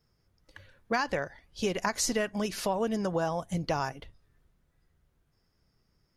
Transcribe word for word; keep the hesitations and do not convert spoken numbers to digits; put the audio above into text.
Rather, he had accidentally fallen in the well and died.